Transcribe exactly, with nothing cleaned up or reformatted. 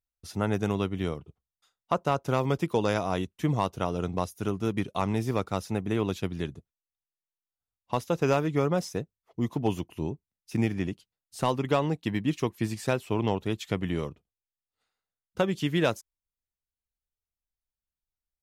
neden olabiliyordu. Hatta travmatik olaya ait tüm hatıraların bastırıldığı bir amnezi vakasına bile yol açabilirdi. Hasta tedavi görmezse uyku bozukluğu, sinirlilik, saldırganlık gibi birçok fiziksel sorun ortaya çıkabiliyordu. Tabii ki Vilatz